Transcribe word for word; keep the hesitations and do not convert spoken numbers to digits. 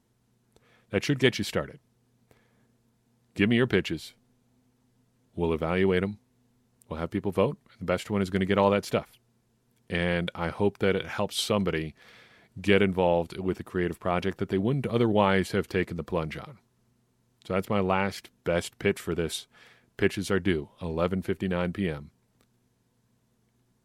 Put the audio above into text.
That should get you started. Give me your pitches. We'll evaluate them. We'll have people vote. The best one is going to get all that stuff. And I hope that it helps somebody get involved with a creative project that they wouldn't otherwise have taken the plunge on. So that's my last best pitch for this. Pitches are due, eleven fifty-nine p.m.